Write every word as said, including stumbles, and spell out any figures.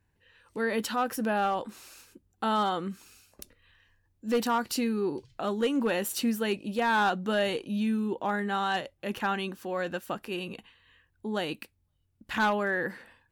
where it talks about, um, they talk to a linguist who's like, yeah, but you are not accounting for the fucking, like, power